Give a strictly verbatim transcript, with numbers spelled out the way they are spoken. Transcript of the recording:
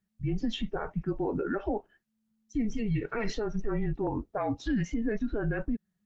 连着去打 pickleball 的，然后渐渐也爱上这项运动，导致现在就算男朋友